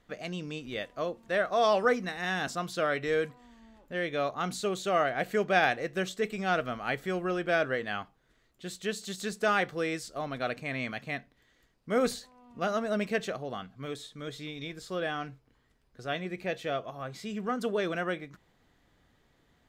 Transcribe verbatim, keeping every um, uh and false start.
Any meat yet. Oh, there. Oh, right in the ass. I'm sorry, dude. There you go. I'm so sorry. I feel bad. It, they're sticking out of him. I feel really bad right now. Just, just, just, just die, please. Oh my god, I can't aim. I can't. Moose, let, let me, let me catch up. Hold on, Moose, Moose, you need to slow down, cause I need to catch up. Oh, I see he runs away whenever I get.